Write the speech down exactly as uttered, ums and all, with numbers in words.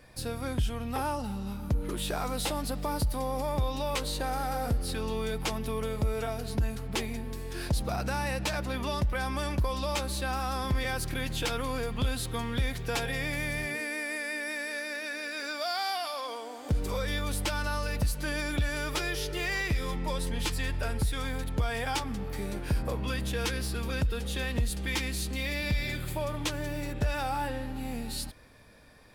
Це в журналах ручаве сонце пас твого волосся, цілує контури виразних брів, спадає теплий блонд прямим колоссям, яскрить чарує блиском ліхтарів. Твої уста налиті стиглі вишні, у посмішці танцюють паямки, обличчя риси виточені з пісні, їх форми ідеальність.